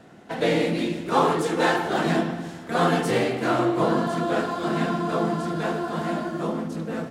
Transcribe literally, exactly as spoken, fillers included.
Baby, going to Bethlehem, gonna take a boat to Bethlehem, going to Bethlehem, going to Bethlehem.